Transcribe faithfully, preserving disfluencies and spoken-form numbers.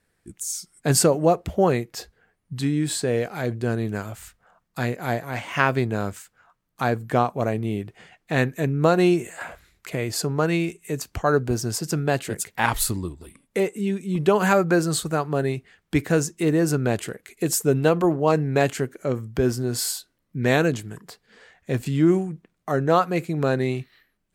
It's and so at what point do you say, I've done enough? I, I, I have enough. I've got what I need. And and money, okay, so money, it's part of business. It's a metric. It's absolutely. It, you, you don't have a business without money because it is a metric. It's the number one metric of business management. If you are not making money,